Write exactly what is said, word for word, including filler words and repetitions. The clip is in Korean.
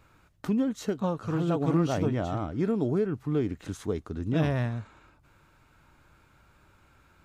분열체가 아, 하려고 하는 거 아니냐. 있지. 이런 오해를 불러일으킬 수가 있거든요. 네.